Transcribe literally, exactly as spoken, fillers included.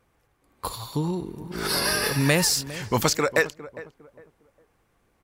Mes. Hvorfor skal du alt...